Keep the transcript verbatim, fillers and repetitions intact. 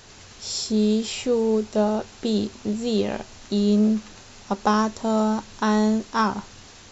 He should be there in about an hour.